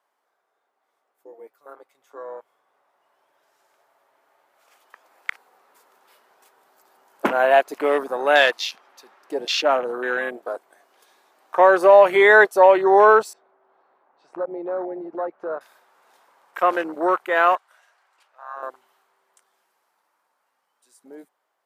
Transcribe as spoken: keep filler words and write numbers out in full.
Four-way climate control. And I'd have to go over the ledge to get a shot of the rear end, but car's all here, it's all yours. Just let me know when you'd like to come and work out. Um, just move